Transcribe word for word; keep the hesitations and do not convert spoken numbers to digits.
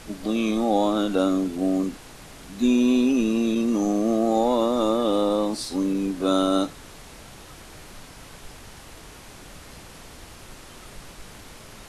وله الدين واصبا.